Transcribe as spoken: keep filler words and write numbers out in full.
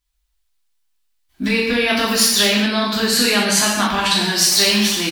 Vi började över streamen och tog så gärna satt när parten streamsli.